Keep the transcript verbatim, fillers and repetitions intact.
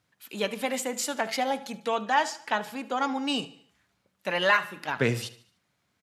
Γιατί φέρεστε έτσι στο ταξί, αλλά κοιτώντας καρφί τώρα μουνί. Τρελάθηκα. Παιδί.